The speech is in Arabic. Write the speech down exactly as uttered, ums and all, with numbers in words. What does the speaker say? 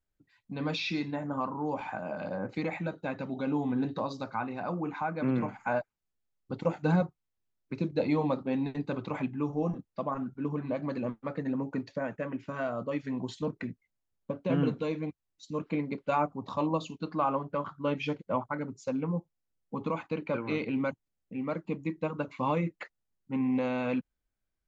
نمشي ان احنا هنروح آه، في رحله بتاعت ابو جالوم اللي انت قصدك عليها. اول حاجه امم. بتروح آه، بتروح دهب. بتبدا يومك بان انت بتروح البلو هول. طبعا البلو هول من اجمد الاماكن اللي ممكن تفع- تعمل فيها دايفنج وسنوركلينج. فبتعمل امم. الدايفنج سنوركلينج بتاعك وتخلص وتطلع، لو انت واخد لايف جاكيت او حاجه بتسلمه، وتروح تركب تمام. ايه المركب. المركب دي بتاخدك في هايك من